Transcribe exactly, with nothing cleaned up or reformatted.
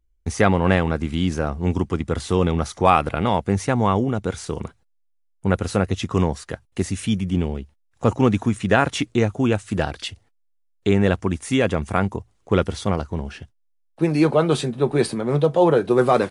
Pensiamo non è una divisa, un gruppo di persone, una squadra, no, pensiamo a una persona. Una persona che ci conosca, che si fidi di noi, qualcuno di cui fidarci e a cui affidarci. E nella polizia, Gianfranco, quella persona la conosce. Quindi io quando ho sentito questo mi è venuta paura, ho detto dove vado?